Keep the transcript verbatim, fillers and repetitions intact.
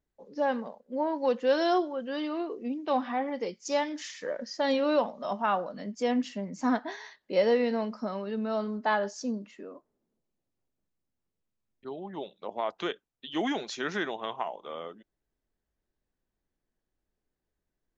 在某我我觉得，我觉得游泳运动还是得坚持。像游泳的话，我能坚持。你像别的运动，可能我就没有那么大的兴趣了。游泳的话，对，游泳其实是一种很好的